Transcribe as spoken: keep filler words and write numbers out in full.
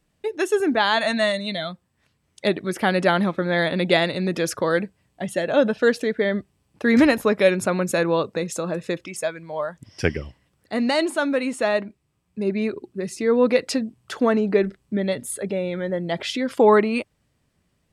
this isn't bad. And then, you know, it was kind of downhill from there. And again, in the Discord, I said, oh, the first three three minutes look good. And someone said, well, they still had fifty-seven more to go. And then somebody said, maybe this year we'll get to twenty good minutes a game, and then next year forty.